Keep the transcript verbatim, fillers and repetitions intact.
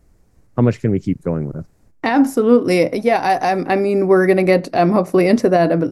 how much can we keep going with? Absolutely. Yeah, I, I, I mean, we're going to get um, hopefully into that a,